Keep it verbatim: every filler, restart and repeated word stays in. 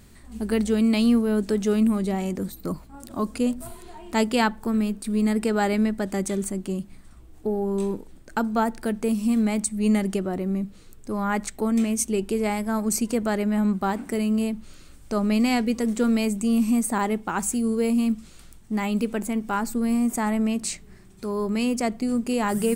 अगर ज्वाइन नहीं हुए हो तो ज्वाइन हो जाए दोस्तों, ओके, ताकि आपको मैच विनर के बारे में पता चल सके। और अब बात करते हैं मैच विनर के बारे में। तो आज कौन मैच लेके जाएगा उसी के बारे में हम बात करेंगे। तो मैंने अभी तक जो मैच दिए हैं सारे पास ही हुए हैं, नाइन्टी परसेंट पास हुए हैं सारे मैच। तो मैं चाहती हूँ कि आगे